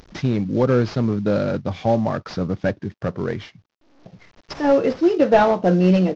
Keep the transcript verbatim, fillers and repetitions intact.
team, what are some of the, the hallmarks of effective preparation? So if we develop a meeting